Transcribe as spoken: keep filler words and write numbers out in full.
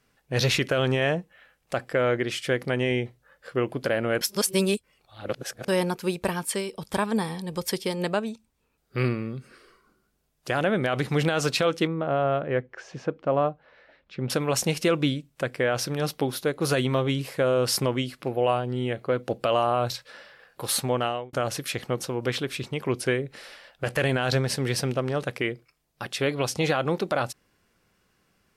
neřešitelně, tak když člověk na něj chvilku trénuje. To stejně. To je na tvojí práci otravné, nebo co tě nebaví? Hmm. Já nevím, já bych možná začal tím, jak jsi se ptala, čím jsem vlastně chtěl být, tak já jsem měl spoustu jako zajímavých snových povolání, jako je popelář, kosmonaut, to asi všechno, co obešli všichni kluci. Veterináře myslím, že jsem tam měl taky. A člověk vlastně žádnou tu práci